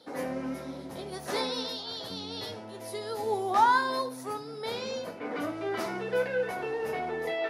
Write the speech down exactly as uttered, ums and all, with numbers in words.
Anything too old for me.